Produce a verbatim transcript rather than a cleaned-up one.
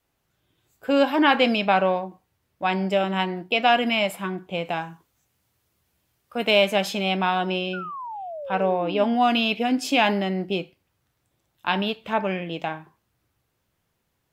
그 하나됨이 바로 완전한 깨달음의 상태다. 그대 자신의 마음이 바로 영원히 변치 않는 빛, 아미타불이다.